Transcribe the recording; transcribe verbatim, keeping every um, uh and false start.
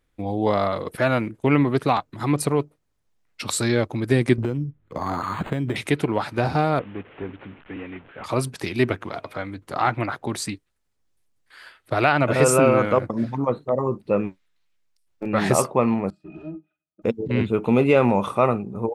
وهو فعلا كل ما بيطلع محمد ثروت شخصية كوميدية جدا، حرفيا ضحكته لوحدها بت... بت... يعني خلاص بتقلبك بقى، فاهم، بتقعك من على الكرسي. فلا انا آه، بحس لا لا ان طبعا محمد ثروت من بحس. اقوى الممثلين في مم. الكوميديا مؤخرا.